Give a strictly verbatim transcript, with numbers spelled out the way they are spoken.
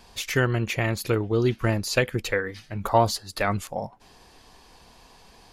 as German Chancellor Willy Brandt's secretary and caused his downfall.